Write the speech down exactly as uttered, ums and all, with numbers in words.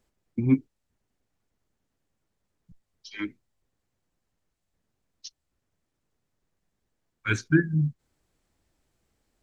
Ujú. Sí. Pues sí.